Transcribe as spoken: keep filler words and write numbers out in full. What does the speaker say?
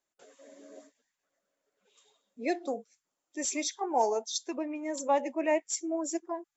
youtube ты слишком молод чтобы меня звать гулять музыка